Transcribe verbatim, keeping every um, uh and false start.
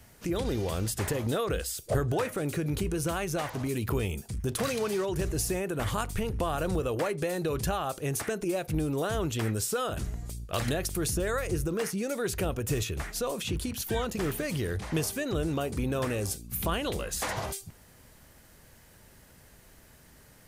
The only ones to take notice. Her boyfriend couldn't keep his eyes off the beauty queen. The twenty-one-year-old hit the sand in a hot pink bottom with a white bandeau top and spent the afternoon lounging in the sun. Up next for Sarah is the Miss Universe competition, so if she keeps flaunting her figure, Miss Finland might be known as finalist.